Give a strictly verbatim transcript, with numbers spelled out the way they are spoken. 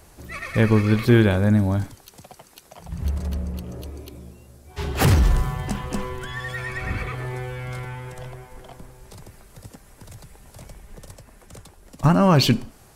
able to do that anyway. I know I should